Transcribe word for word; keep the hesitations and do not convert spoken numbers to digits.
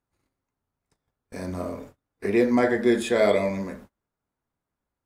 And uh, they didn't make a good shot on him.